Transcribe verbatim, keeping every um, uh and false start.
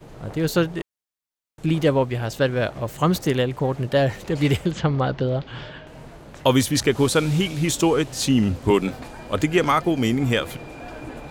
Og det er jo så lige der, hvor vi har svært ved at fremstille alle kortene, der, der bliver det alle sammen meget bedre. Og hvis vi skal gå sådan en helt historieteam på den, og det giver meget god mening her,